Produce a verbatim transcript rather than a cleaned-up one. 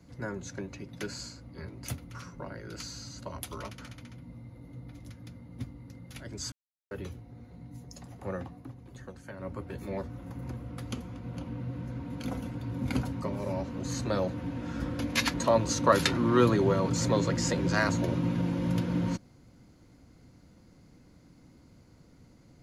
Now I'm just going to take this and pry this stopper up. I can smell it already. I want to turn the fan up a bit more. God awful smell. Tom describes it really well. It smells like Satan's asshole.